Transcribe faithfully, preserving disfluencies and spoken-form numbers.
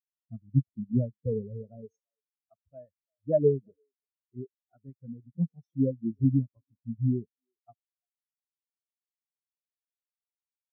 en visite du directeur de l'A R S après dialogue et avec un avis consensuel des élus en particulier